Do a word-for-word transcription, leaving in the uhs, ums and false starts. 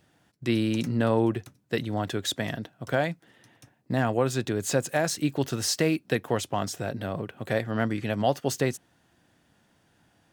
the node that you want to expand, okay? Now, what does it do? It sets S equal to the state that corresponds to that node, okay? Remember, you can have multiple states.